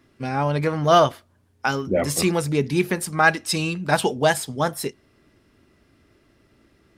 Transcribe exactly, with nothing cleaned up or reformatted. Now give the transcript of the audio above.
Man, I want to give him love. I, yeah, this team wants to be a defensive-minded team. That's what Wes wants it.